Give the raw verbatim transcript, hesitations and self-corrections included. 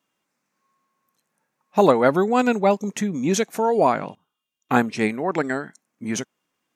Hello everyone and welcome to Music for a While. I'm Jay Nordlinger, music